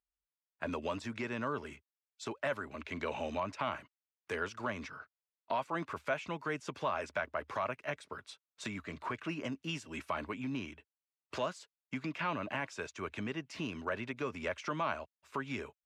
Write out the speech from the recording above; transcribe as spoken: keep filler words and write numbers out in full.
And the ones who get in early so everyone can go home on time. There's Grainger, offering professional-grade supplies backed by product experts so you can quickly and easily find what you need. Plus, you can count on access to a committed team ready to go the extra mile for you.